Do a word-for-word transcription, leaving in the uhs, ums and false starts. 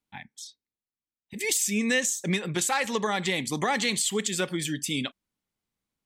times. Have you seen this? I mean, besides LeBron James, LeBron James switches up his routine